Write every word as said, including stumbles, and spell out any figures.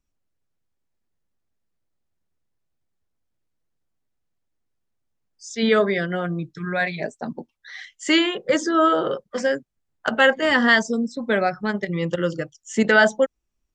Sí, obvio, no, ni tú lo harías tampoco. Sí, eso, o sea, aparte, ajá, son súper bajo mantenimiento los gatos. Si te vas por